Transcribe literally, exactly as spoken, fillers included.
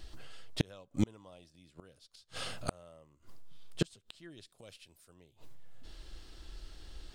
to help minimize these risks? Um, just a curious question for me.